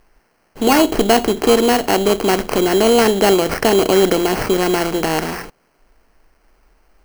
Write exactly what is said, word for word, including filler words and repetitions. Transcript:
Mwai Kibaki, ker mar adek mar Kenya, noland jaloch kane oyudo masira mar ndara.